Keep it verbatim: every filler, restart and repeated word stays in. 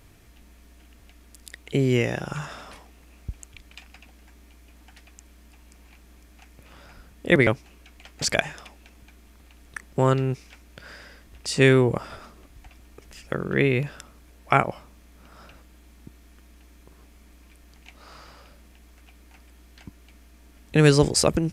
Yeah. Here we go. This guy. One, two, three. Wow. Anyways, level seven.